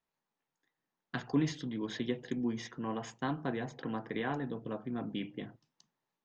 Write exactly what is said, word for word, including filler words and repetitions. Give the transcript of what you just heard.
Alcuni studiosi gli attribuiscono la stampa di altro materiale dopo la prima Bibbia.